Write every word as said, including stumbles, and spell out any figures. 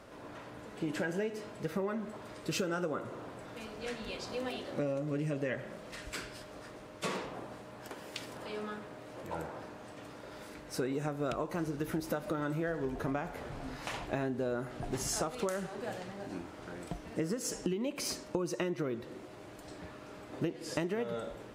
Can you translate? Different one? To show another one. Uh, what do you have there? So you have uh, all kinds of different stuff going on here. We'll come back. And uh, this is software. Is this Linux or is Android? Lin Android? Uh,